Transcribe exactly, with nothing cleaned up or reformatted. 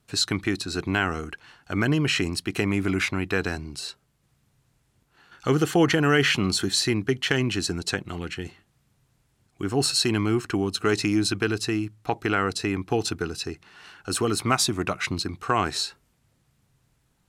as computers had narrowed, and many machines became evolutionary dead ends. Over the four generations, we've seen big changes in the technology. We've also seen a move towards greater usability, popularity and portability, as well as massive reductions in price.